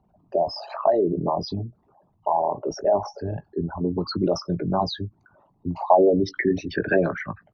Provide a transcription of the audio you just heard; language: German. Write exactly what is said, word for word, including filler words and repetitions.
Das Freie Gymnasium war das erste in Hannover zugelassene Gymnasium in freier nichtkirchlicher Trägerschaft.